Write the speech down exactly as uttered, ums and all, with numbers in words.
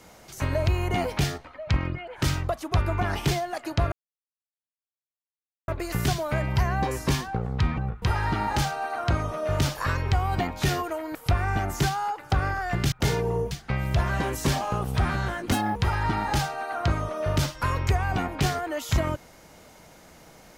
But you walk around here like you wanna be someone else. Whoa, I know that you don't find so fine. Ooh, find so fine. Whoa, oh girl, I'm gonna show